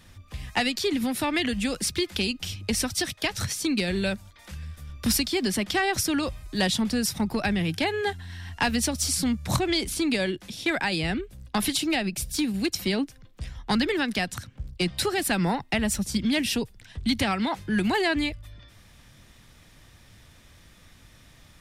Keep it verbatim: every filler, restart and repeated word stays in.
avec qui ils vont former le duo Splitcake et sortir quatre singles. Pour ce qui est de sa carrière solo, la chanteuse franco-américaine avait sorti son premier single Here I Am en featuring avec Steve Whitfield en deux mille vingt-quatre. Et tout récemment, elle a sorti Miel Chaud, littéralement le mois dernier.